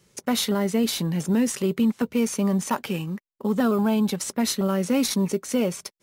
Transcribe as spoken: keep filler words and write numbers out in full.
Specialization has mostly been for piercing and sucking, although a range of specializations exist,